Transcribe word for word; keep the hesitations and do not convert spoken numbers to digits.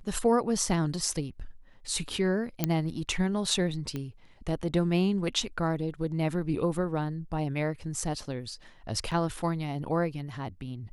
The fort was sound asleep, secure in an eternal certainty that the domain which it guarded would never be overrun by American settlers, as California and Oregon had been.